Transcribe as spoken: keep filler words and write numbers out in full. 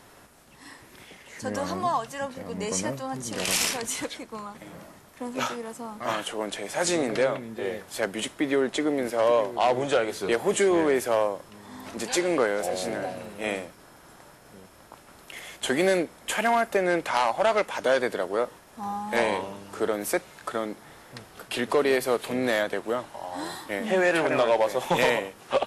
저도 한 번 어지럽히고 네 시간 동안 치고 다시 어지럽히고 막 그런 성격이라서. 아, 저건 제 사진인데요. 네. 제가 뮤직비디오를 찍으면서 아, 뭔지 알겠어요. 예, 호주에서 네. 이제 찍은 거예요, 사진을. 네. 예. 저기는 촬영할 때는 다 허락을 받아야 되더라고요. 아. 예, 그런 셋 그런 길거리에서 돈 내야 되고요. 아. 예, 해외를 못 나가봐서. 예.